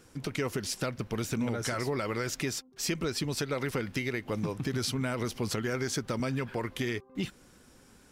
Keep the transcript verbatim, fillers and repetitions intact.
Quiero felicitarte por este nuevo Gracias. cargo. La verdad es que es, siempre decimos es la rifa del tigre cuando tienes una responsabilidad de ese tamaño porque...